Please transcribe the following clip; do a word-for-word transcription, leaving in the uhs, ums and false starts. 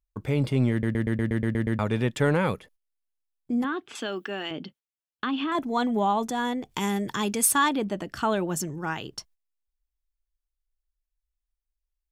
for painting your... How did it turn out? Not so good. I had one wall done, and I decided that the color wasn't right.